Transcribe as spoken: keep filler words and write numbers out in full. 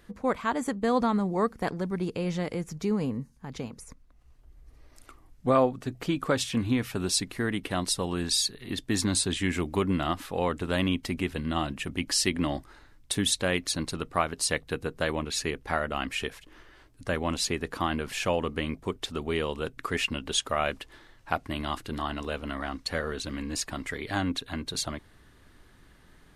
report, how does it build on the work that Liberty Asia is doing, uh, James? Well, the key question here for the Security Council is, is business as usual good enough, or do they need to give a nudge, a big signal to states and to the private sector that they want to see a paradigm shift, that they want to see the kind of shoulder being put to the wheel that Krishna described happening after nine eleven around terrorism in this country and, and to some extent.